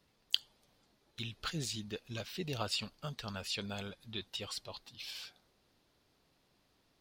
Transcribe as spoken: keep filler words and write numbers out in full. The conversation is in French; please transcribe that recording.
Il préside la Fédération internationale de tir sportif.